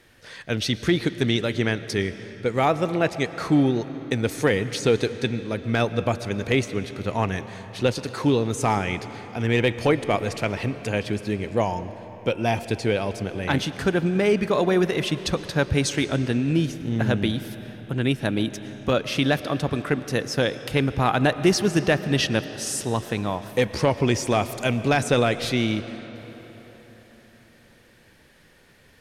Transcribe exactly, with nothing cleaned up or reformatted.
And she pre-cooked the meat like you meant to, but rather than letting it cool in the fridge so that it didn't like melt the butter in the pasty when she put it on it, she left it to cool on the side. And they made a big point about this, trying to hint to her she was doing it wrong, but left her to it ultimately. And she could have maybe got away with it if she tucked her pastry underneath mm. her beef, underneath her meat, but she left it on top and crimped it so it came apart. And that, this was the definition of sloughing off. It properly sloughed. And bless her, like she...